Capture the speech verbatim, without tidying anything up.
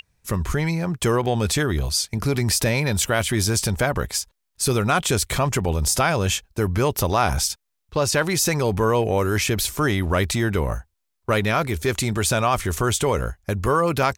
From premium, durable materials, including stain and scratch-resistant fabrics. So they're not just comfortable and stylish, they're built to last. Plus, every single Burrow order ships free right to your door. Right now, get fifteen percent off your first order at burrow dot